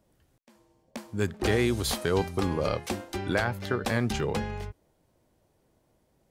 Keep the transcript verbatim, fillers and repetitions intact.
The day was filled with love, laughter, and joy.